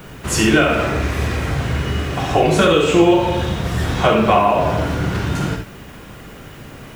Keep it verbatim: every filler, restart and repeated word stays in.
极了，红色的书很薄。